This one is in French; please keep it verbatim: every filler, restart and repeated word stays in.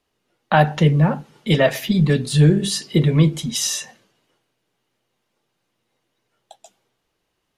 Athéna est la fille de Zeus et de Métis.